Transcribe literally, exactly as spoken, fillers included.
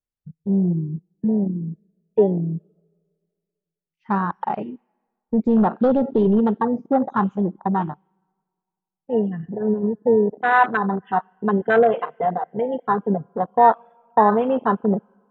อืม อืม จริง ใช่ จริง ๆ แบบเรื่องดนตรีนี่มันต้องพ่วงความสนุกเข้ามาแบบ จริงค่ะ ดังนั้นคือถ้ามาบังคับ มันก็เลยอาจจะแบบไม่มีความสนุก แล้วก็พอไม่มีความสนุก